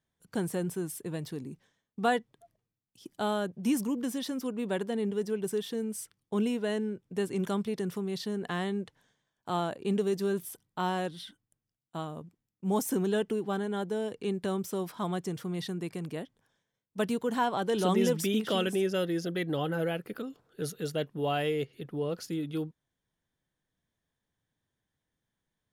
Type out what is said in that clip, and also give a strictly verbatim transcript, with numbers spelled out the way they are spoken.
consensus eventually. But uh, these group decisions would be better than individual decisions only when there's incomplete information and uh, individuals are uh, more similar to one another in terms of how much information they can get. But you could have other so long-lived species. So these bee colonies are reasonably non-hierarchical? Is is that why it works? You, you